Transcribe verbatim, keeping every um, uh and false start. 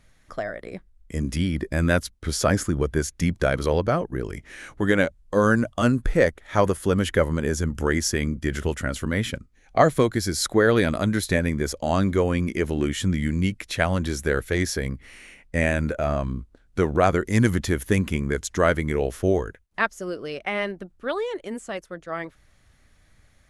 clarity. Indeed, and that's precisely what this deep dive is all about, really. We're going to earn, unpick how the Flemish government is embracing digital transformation. Our focus is squarely on understanding this ongoing evolution, the unique challenges they're facing, and um, the rather innovative thinking that's driving it all forward. Absolutely, and the brilliant insights we're drawing